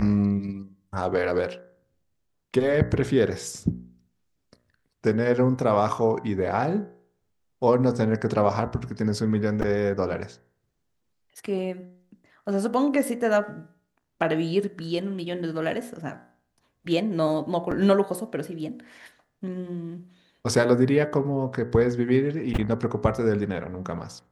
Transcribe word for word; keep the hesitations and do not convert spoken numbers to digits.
Mm, a ver, a ver. ¿Qué prefieres? ¿Tener un trabajo ideal o no tener que trabajar porque tienes un millón de dólares? Es que, o sea, supongo que sí te da para vivir bien un millón de dólares, o sea, bien, no, no, no lujoso, pero sí bien. Mm, O sea, lo diría como que puedes vivir y no preocuparte del dinero nunca más.